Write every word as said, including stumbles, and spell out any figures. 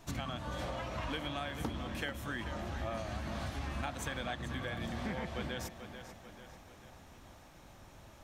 kind of living life, you know, carefree. Uh, not to say that I can do that anymore, but there's, but there's, but there's.